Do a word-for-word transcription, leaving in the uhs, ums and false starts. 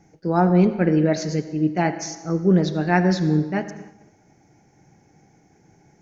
actualment per diverses activitats, algunes vegades muntats.